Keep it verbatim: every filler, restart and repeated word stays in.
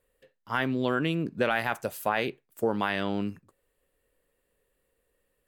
I'm learning that I have to fight for my own